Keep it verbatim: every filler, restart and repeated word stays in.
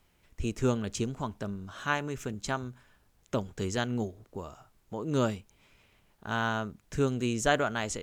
thì thường là chiếm khoảng tầm hai mươi phần trăm tổng thời gian ngủ của mỗi người. À, thường thì giai đoạn này sẽ